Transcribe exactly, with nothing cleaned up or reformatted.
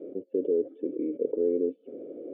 considered to be the greatest